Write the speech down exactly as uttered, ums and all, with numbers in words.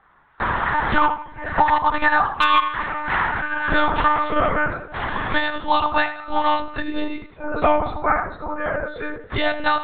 Man, what a way, what a city, there's always wax on there, shit, yeah, no.